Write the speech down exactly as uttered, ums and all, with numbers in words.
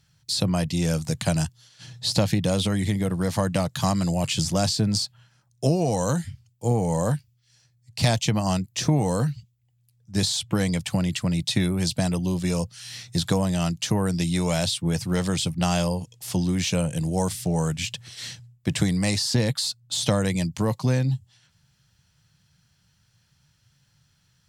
some idea of the kind of stuff he does, or you can go to riff hard dot com and watch his lessons, or or catch him on tour this spring of twenty twenty-two. His band Alluvial is going on tour in the U S with Rivers of Nihil, Fallujah, and Warforged between May sixth, starting in Brooklyn,